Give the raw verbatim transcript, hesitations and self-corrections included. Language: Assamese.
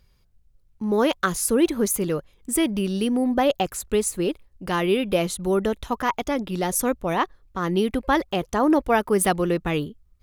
মই আচৰিত হৈছিলো যে দিল্লী মুম্বাই এক্সপ্ৰেছৱে'ত গাড়ীৰ ডেশ্ববৰ্ডত থকা এটা গিলাচৰ পৰা পানীৰ টোপাল এটাও নপৰাকৈ যাবলৈ পাৰি।